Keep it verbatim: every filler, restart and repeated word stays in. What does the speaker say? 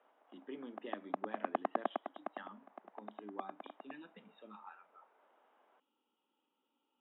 Il primo impiego in guerra dell'esercito egiziano fu contro i Wahhabiti nella penisola araba.